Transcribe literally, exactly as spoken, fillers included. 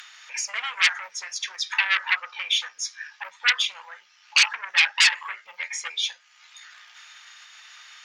makes many references to his prior publications, unfortunately, often without adequate indexation.